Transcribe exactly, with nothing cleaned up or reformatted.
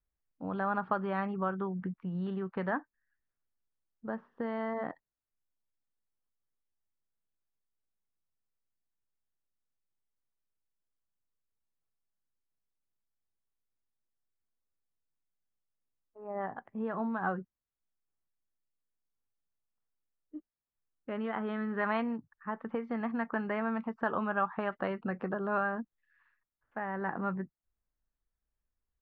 ولو انا فاضية يعني برضو بتجيلي وكده. بس آه، هي هي ام قوي. يعني لا، هي من زمان حتى تحسي ان احنا كنا دايما بنحسها الام الروحية بتاعتنا كده اللي هو. فلا ما بت...